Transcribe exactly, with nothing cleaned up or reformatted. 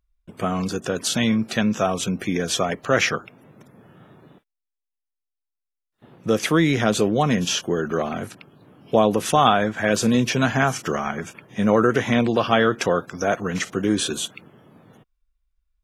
pounds at that same ten thousand P S I pressure. The three has a one inch square drive, while the five has an inch and a half drive in order to handle the higher torque that wrench produces.